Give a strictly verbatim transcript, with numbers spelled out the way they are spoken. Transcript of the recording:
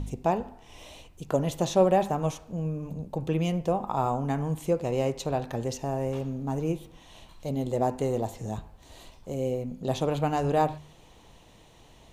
principal. Y con estas obras damos un cumplimiento a un anuncio que había hecho la alcaldesa de Madrid en el debate de la ciudad. Eh, las obras van a durar